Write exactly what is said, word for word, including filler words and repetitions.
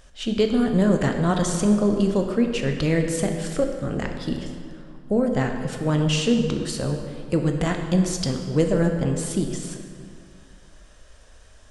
She did not know that not a single evil creature dared set foot on that heath, or that, if one should do so, it would that instant wither up and cease.